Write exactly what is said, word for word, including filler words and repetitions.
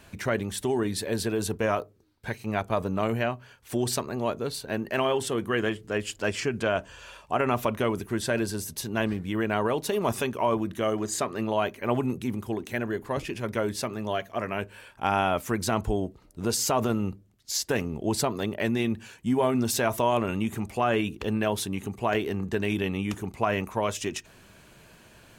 trading stories as it is about picking up other know-how for something like this. And and I also agree they they, they should, uh, I don't know if I'd go with the Crusaders as the t- name of your N R L team. I think I would go with something like, and I wouldn't even call it Canterbury or Christchurch, I'd go something like, I don't know, uh, for example, the Southern Sting or something, and then you own the South Island and you can play in Nelson, you can play in Dunedin, and you can play in Christchurch.